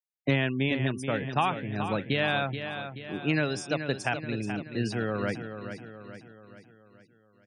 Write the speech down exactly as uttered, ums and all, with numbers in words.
And me and, and him started and talking. I was like, yeah, yeah, yeah, you know, the stuff you know, that's happening in Israel right now.